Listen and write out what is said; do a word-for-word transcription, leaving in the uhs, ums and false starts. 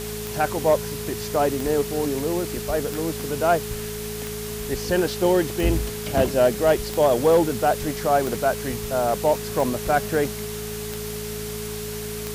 tackle box that fits straight in there with all your lures, your favourite lures for the day. This centre storage bin has a great spot, a welded battery tray with a battery uh, box from the factory.